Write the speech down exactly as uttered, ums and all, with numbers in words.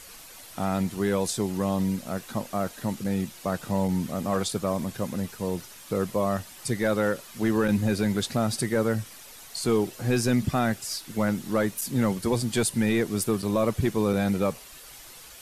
and we also run a, co a company back home, an artist development company called Third Bar. Together, we were in his English class together. So his impact went right, you know, it wasn't just me, it was there was a lot of people that ended up